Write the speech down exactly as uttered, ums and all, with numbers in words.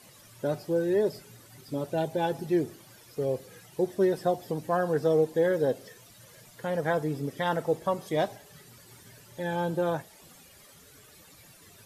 that's what it is. It's not that bad to do. So hopefully this helps some farmers out there that kind of have these mechanical pumps yet. And uh,